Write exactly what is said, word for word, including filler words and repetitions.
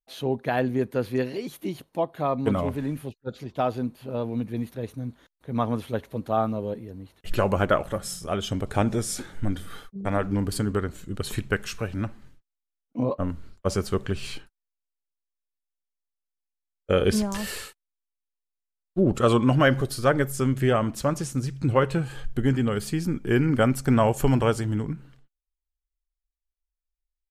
so geil wird, dass wir richtig Bock haben genau. und so viele Infos plötzlich da sind, äh, womit wir nicht rechnen. Okay, machen wir das vielleicht spontan, aber eher nicht. Ich glaube halt auch, dass alles schon bekannt ist. Man kann halt nur ein bisschen über, den, über das Feedback sprechen, ne? Oh. Ähm, was jetzt wirklich äh, ist. Ja. Gut, also nochmal eben kurz zu sagen, jetzt sind wir am zwanzigsten siebten Heute beginnt die neue Season in ganz genau fünfunddreißig Minuten.